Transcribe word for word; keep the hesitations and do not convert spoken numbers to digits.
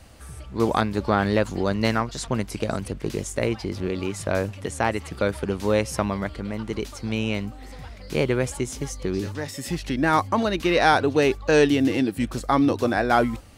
real underground level, and then I just wanted to get onto bigger stages really, so decided to go for The Voice. Someone recommended it to me, and yeah, the rest is history. The rest is history. Now I'm going to get it out of the way early in the interview because I'm not going to allow you